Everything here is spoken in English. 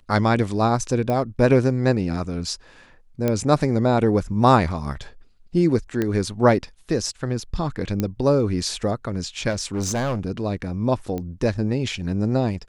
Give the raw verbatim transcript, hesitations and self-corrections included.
I might have lasted it out better than many others. There's nothing the matter with my heart." He withdrew his right fist from his pocket, and the blow he struck on his chest resounded like a muffled detonation in the night.